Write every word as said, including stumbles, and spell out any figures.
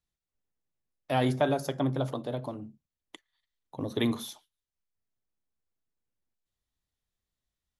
Ahí está la- exactamente la frontera con, con los gringos.